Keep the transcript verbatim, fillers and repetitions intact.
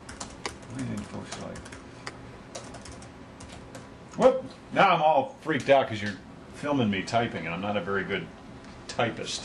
Whoop! Now I'm all freaked out because you're filming me typing, and I'm not a very good typist.